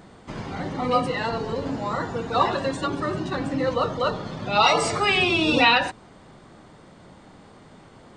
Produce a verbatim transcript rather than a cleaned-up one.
We need to add a little more. Oh, but there's some frozen chunks in here. Look, look. Ice cream! Yes.